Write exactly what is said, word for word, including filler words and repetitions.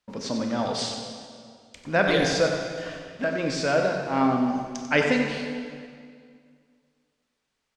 with something else. That being said, that being said, um, I think